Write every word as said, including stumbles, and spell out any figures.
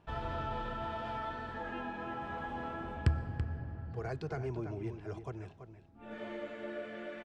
Por alto también voy muy bien, a los córneres.